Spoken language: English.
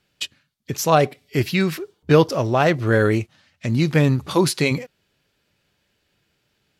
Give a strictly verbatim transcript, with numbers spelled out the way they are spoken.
It's like if you've built a library and you've been posting